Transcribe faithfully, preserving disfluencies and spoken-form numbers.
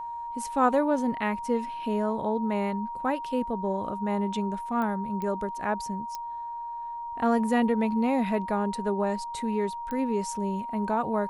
His father was an active, hale old man, quite capable of managing the farm in Gilbert's absence. Alexander McNair had gone to the West two years previously and got work